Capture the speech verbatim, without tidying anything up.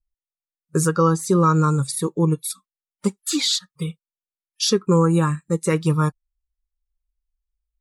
Заголосила она на всю улицу. «Да тише ты!» – шикнула я, натягивая